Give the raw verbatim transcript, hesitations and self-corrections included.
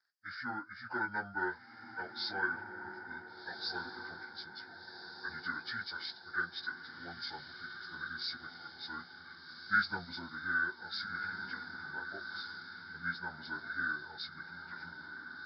if you if you've got a number outside of the outside of the confidence interval and you do a t-test against it, one sample t-test, then it is significant. So these numbers over here are significantly different from that box, and these numbers over here are significantly different.